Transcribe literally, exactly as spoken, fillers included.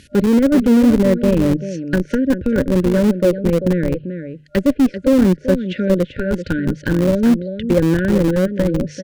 But he never joined in their games, and sat apart when the young folk made merry, as if he scorned such childish pastimes, and longed to be a man in all things.